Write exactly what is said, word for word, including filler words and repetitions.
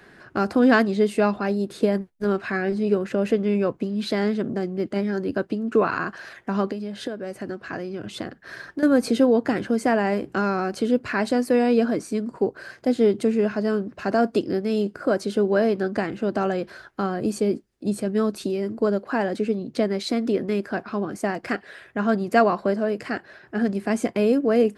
啊，通常你是需要花一天，那么爬上去，有时候甚至有冰山什么的，你得带上那个冰爪，然后跟一些设备才能爬的那种山。那么其实我感受下来啊，其实爬山虽然也很辛苦，但是就是好像爬到顶的那一刻，其实我也能感受到了呃一些以前没有体验过的快乐，就是你站在山顶的那一刻，然后往下看，然后你再往回头一看，然后你发现，哎，我也